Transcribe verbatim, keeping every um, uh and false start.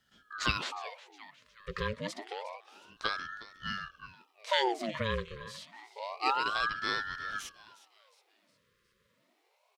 The Conquest of Kings and Chronicles.